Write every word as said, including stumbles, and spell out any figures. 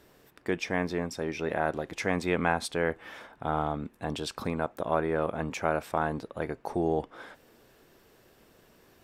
good transients, I usually add like a transient master um, and just clean up the audio and try to find like a cool